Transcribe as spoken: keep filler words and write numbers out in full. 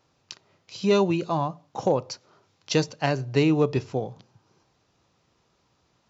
Here we are caught just as they were before.